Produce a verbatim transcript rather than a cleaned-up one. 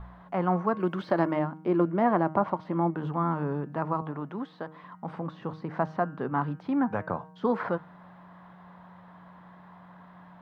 elle envoie de l'eau douce à la mer. Et l'eau de mer, elle n'a pas forcément besoin euh, d'avoir de l'eau douce en fonction sur ses façades maritimes. D'accord. Sauf